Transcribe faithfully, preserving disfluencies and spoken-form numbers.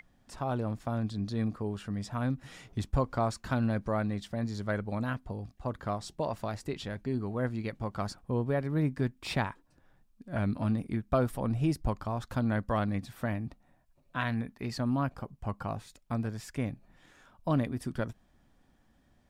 entirely on phones and Zoom calls from his home. His podcast, Conan O'Brien Needs Friends, is available on Apple Podcasts, Spotify, Stitcher, Google, wherever you get podcasts. Well, we had a really good chat um, on both on his podcast, Conan O'Brien Needs a Friend, and it's on my podcast, Under the Skin. On it, we talked about the